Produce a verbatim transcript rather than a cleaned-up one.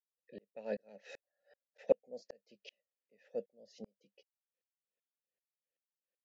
que les paragraphes frottement statique et frottement cinétique.